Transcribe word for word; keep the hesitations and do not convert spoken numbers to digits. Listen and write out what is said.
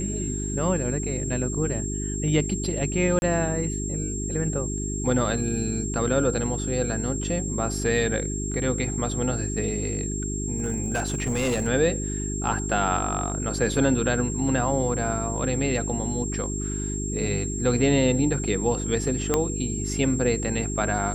Sí, no, la verdad que una locura. ¿Y a qué, che- a qué hora es el, el evento? Bueno, el tablado lo tenemos hoy en la noche. Va a ser, creo que es más o menos desde mm, las ocho y media, nueve, hasta, no sé, suelen durar un- una hora, hora y media como mucho. Eh, lo que tiene lindo es que vos ves el show y siempre tenés para